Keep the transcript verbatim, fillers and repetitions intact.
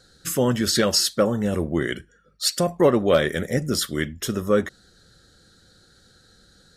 If you find yourself spelling out a word, stop right away and add this word to the vocabulary.